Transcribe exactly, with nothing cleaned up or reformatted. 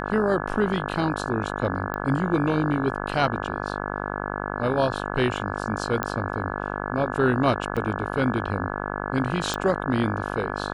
Here are privy councillors coming, and you annoy me with cabbages." I lost patience and said something, not very much, but it offended him, and he struck me in the face.